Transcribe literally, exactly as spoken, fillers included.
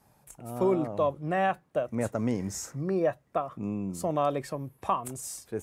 Fullt ah. av nätet. Meta memes. Meta. Mm. Sådana liksom pans. Precis.